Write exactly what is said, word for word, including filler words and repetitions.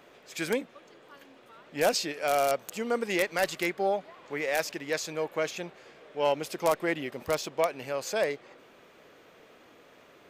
Excuse me? Yes. Uh, do you remember the magic eight ball where you ask it a yes or no question? Well, Mister Clark Radio, you can press a button, he'll say,